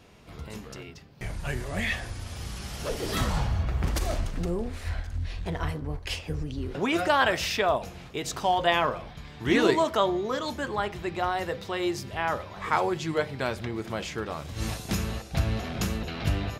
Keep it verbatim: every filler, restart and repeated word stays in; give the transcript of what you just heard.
Indeed. Are you right? Move, and I will kill you. We've got a show. It's called Arrow. Really? You look a little bit like the guy that plays Arrow. How would you recognize me with my shirt on?